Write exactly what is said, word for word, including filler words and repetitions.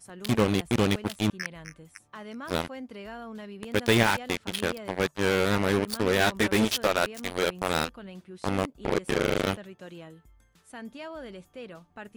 Ironie, ironie Además fue entregada una vivienda social a familia de nem a jótszó játék, de nincs találni, hogy a talán annak, hogy Santiago del Estero